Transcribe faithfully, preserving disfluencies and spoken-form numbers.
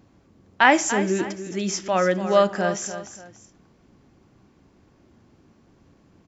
I salute these foreign workers.